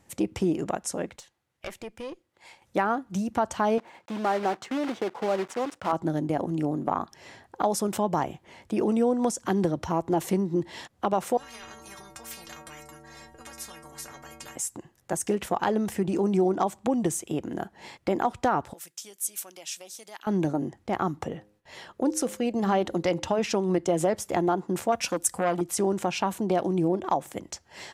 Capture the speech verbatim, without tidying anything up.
F D P überzeugt. F D P? Ja, die Partei, die mal natürliche Koalitionspartnerin der Union war. Aus und vorbei. Die Union muss andere Partner finden, aber vorher an ihrem Profil arbeiten, Überzeugungsarbeit leisten. Das gilt vor allem für die Union auf Bundesebene. Denn auch da profitiert sie von der Schwäche der anderen, der Ampel. Unzufriedenheit und Enttäuschung mit der selbsternannten Fortschrittskoalition verschaffen der Union Aufwind.